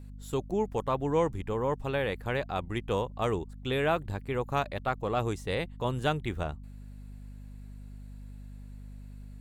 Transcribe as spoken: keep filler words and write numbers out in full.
চকুৰ পতাবোৰৰ ভিতৰৰ ফালে ৰেখাৰে আবৃত আৰু স্ক্লেৰাক ঢাকি ৰখা এটা কলা হৈছে কনজাংটিভা।